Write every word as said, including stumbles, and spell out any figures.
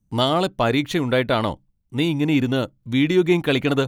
നാളെ പരീക്ഷയുണ്ടായിട്ടാണോ നീ ഇങ്ങനെ ഇരുന്ന് വീഡിയോ ഗെയിം കളിക്കണത്?